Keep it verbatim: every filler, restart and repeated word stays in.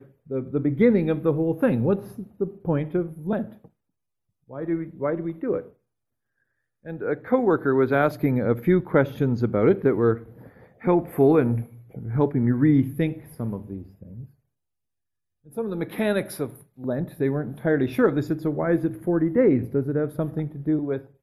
the, the beginning of the whole thing. What's the point of Lent? Why do we, why do we do it? And a coworker was asking a few questions about it that were helpful in helping me rethink some of these things. And some of the mechanics of Lent, they weren't entirely sure of. They said, so why is it forty days? Does it have something to do with